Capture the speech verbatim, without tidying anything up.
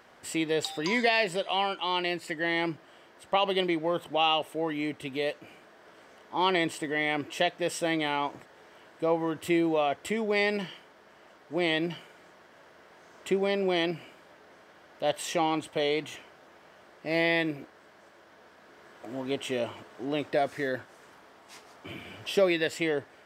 See this, for you guys that aren't on Instagram, it's probably going to be worthwhile for you to get on Instagram. Check this thing out. Go over to uh, two win win two win win. That's Sean's page, and we'll get you linked up here. Show you this here.